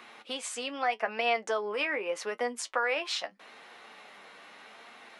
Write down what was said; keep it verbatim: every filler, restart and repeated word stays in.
He seemed like a man delirious with inspiration.